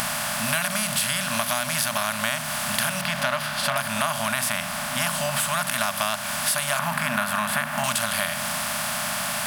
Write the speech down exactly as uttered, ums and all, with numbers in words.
नड़मी झील मकामी ज़बान में ढन की तरफ सड़क न होने से ये खूबसूरत इलाका सयाहों की नज़रों से ओझल है।